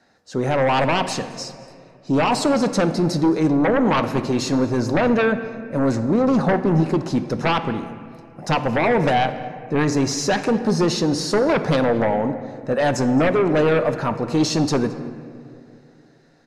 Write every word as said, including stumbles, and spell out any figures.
So he had a lot of options. He also was attempting to do a loan modification with his lender and was really hoping he could keep the property. On top of all of that, there is a second position solar panel loan that adds another layer of complication to the